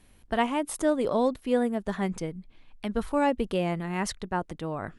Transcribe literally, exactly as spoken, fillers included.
But I had still the old feeling of the hunted, and before I began I asked about the door.